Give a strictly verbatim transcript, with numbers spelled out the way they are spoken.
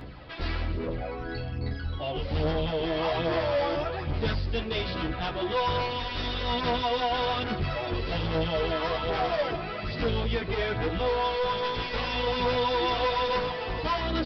All aboard, Destination Avalon. All aboard, stow your gear below.